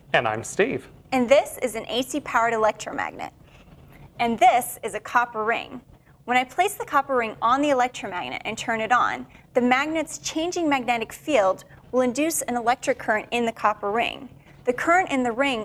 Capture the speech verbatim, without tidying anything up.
And I'm Steve. And this is an A C-powered electromagnet. And this is a copper ring. When I place the copper ring on the electromagnet and turn it on, the magnet's changing magnetic field will induce an electric current in the copper ring. The current in the ring